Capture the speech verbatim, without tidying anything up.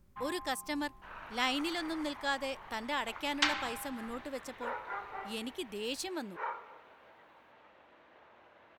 ഒരു കസ്റ്റമർ ലൈനിലൊന്നും നിൽക്കാതെ തന്റെ അടയ്ക്കാനുള്ള പൈസ മുന്നോട്ട് വെച്ചപ്പോൾ എനിക്ക് ദേഷ്യം വന്നു.